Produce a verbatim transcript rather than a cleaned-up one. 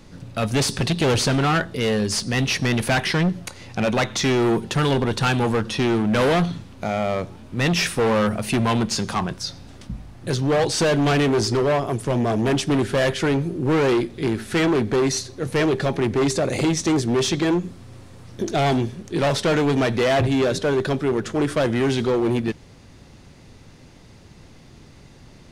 of this particular seminar is Mensch Manufacturing, and I'd like to turn a little bit of time over to Noah uh, Mensch for a few moments and comments. As Walt said, my name is Noah. I'm from uh, Mensch Manufacturing. We're a, a family-based, or family company based out of Hastings, Michigan. Um, it all started with my dad. He uh, started the company over twenty-five years ago when he did